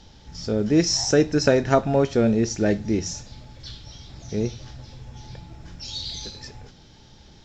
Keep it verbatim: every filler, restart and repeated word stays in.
So this side to side half motion is like this. Okay.